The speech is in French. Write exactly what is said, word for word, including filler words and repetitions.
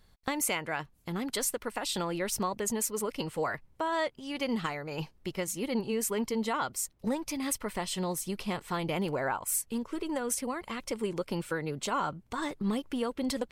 I'm Sandra, and I'm just the professional your small business was looking for. But you didn't hire me because you didn't use LinkedIn Jobs. LinkedIn has professionals you can't find anywhere else, including those who aren't actively looking for a new job, but might be open to the